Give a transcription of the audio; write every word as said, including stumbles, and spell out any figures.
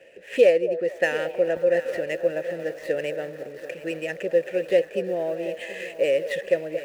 fieri di questa collaborazione con la Fondazione Ivan Bruschi, quindi anche per progetti nuovi eh, cerchiamo di